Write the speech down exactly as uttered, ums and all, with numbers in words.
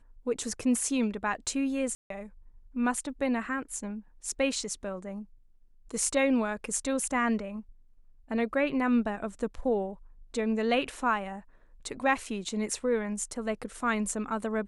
which was consumed about two years ago, must have been a handsome, spacious building. The stonework is still standing, and a great number of the poor, during the late fire, took refuge in its ruins till they could find some other abode.